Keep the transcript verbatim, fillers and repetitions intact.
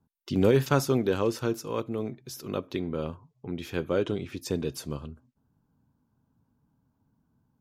Die Neufassung der Haushaltsordnung ist unabdingbar, um die Verwaltung effizienter zu machen.